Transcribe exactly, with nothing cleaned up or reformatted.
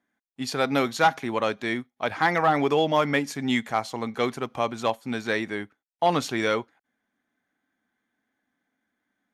He said I'd know exactly what I'd do. I'd hang around with all my mates in Newcastle and go to the pub as often as they do. Honestly, though,